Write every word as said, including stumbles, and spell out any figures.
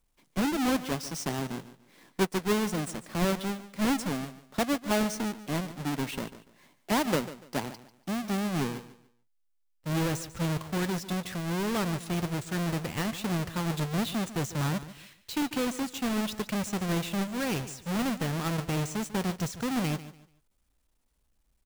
and a more just society, with degrees in psychology, counseling, public policy, and leadership. Adler dot e d u. The U S Supreme Court is due to rule on the fate of affirmative action in college admissions this month. Two cases challenge the consideration of race, one of them on the basis that it discriminates